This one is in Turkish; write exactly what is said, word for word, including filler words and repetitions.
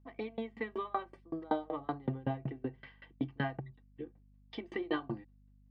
En iyi sezon aslında falan diye böyle herkese ikna etmeye çalışıyor. Kimse inanmıyor.